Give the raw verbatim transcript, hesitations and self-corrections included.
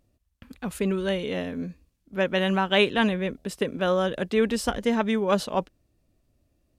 at finde ud af, øh, hvordan var reglerne, hvem bestemte hvad. Og det, er jo det, det har vi jo også op.